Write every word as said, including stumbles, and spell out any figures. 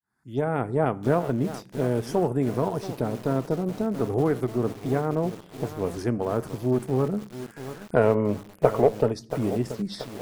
Ja, ja, wel en niet. Uh, sommige dingen wel, als je ta ta ta ta ta, dan hoor je het ook door een piano, of wel simpel uitgevoerd worden. Um, dat klopt, dan is het pianistisch.